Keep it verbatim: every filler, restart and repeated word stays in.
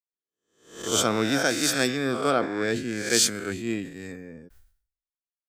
Η προσαρμογή θα αρχίσει να γίνεται τώρα που έχει θέση συμμετοχή και